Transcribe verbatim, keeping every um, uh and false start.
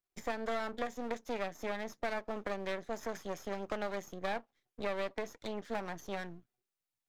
realizando amplias investigaciones para comprender su asociación con obesidad, diabetes e inflamación.